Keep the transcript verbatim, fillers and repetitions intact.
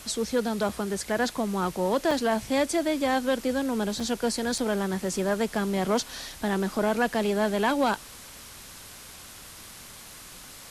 sucio tanto a fuentes claras como a cuotas. La C H D ya ha advertido en numerosas ocasiones sobre la necesidad de cambiarlos para mejorar la calidad del agua.